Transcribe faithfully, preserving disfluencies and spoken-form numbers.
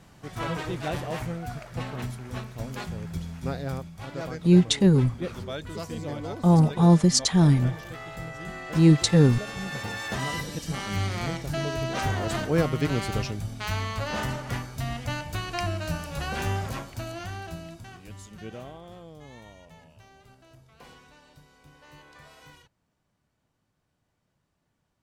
Wir können dir gleich aufhören, Popcorn zu kauen, das wäre gut. Na, er hat ja, you too. Ja, oh, all this time. You too. Oh ja, bewegen uns wieder schon. Jetzt sind wir da.